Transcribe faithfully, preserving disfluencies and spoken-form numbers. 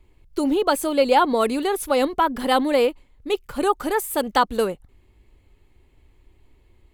तुम्ही बसवलेल्या मॉड्यूलर स्वयंपाकघरामुळे मी खरोखरच संतापलोय.